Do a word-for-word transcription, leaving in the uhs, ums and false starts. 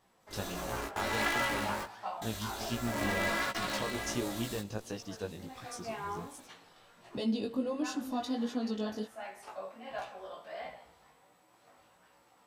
Wie kriegen wir die tolle Theorie denn tatsächlich dann in die Praxis umgesetzt? Wenn die ökonomischen Vorteile schon so deutlich